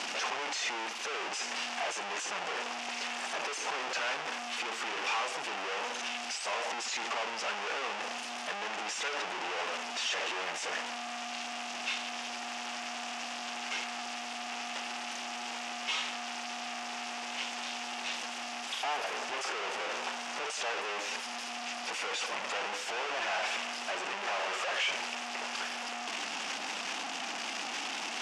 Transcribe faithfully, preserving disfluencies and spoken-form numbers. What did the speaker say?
twenty-two thirds as a mixed number. At this point in time, feel free to pause the video, solve these two problems on your own, and then restart the video to check your answer. Alright, let's go over it. Let's start with the first one, writing four and a half as an improper fraction.